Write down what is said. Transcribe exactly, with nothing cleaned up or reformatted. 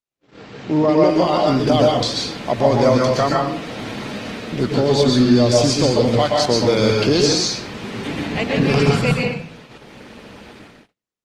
We were never in doubt about the outcome because we assist all the facts of the case. I don't know what you said.